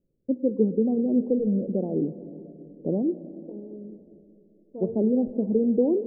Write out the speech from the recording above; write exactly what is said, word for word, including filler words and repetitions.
نبذل جهدنا ونعمل كل اللي نقدر عليه. تمام؟ وخلينا الشهرين دول